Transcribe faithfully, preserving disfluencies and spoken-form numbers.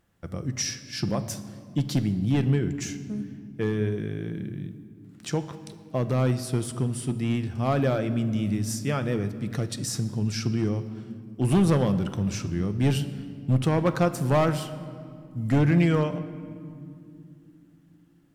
üç Şubat iki bin yirmi üç. Ee, çok aday söz konusu değil. Hala emin değiliz. Yani evet, birkaç isim konuşuluyor. Uzun zamandır konuşuluyor. Bir mutabakat var, görünüyor